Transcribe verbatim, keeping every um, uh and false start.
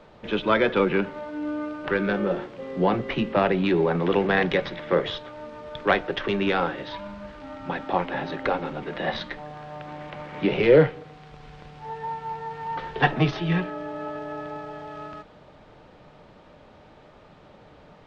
Just like I told you. Remember, one peep out of you and the little man gets it first. Right between the eyes. My partner has a gun under the desk. You hear? Let me see it.